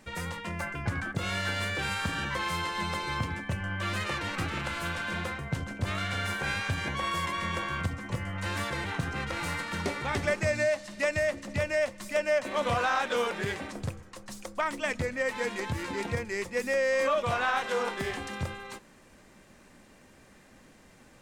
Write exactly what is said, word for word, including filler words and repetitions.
Bangle dene, dene, dene, dene, ogola done. Bangle dene, dene, dene, dene, dene, ogola done.